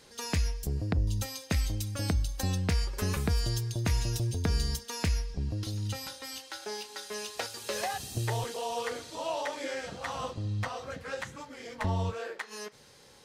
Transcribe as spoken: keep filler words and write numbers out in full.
Boj, boj, boje, a, a